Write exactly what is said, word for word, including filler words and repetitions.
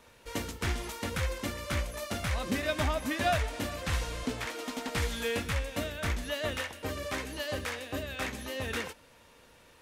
महाफिरे महाफिरे ले ले ले ले ले ले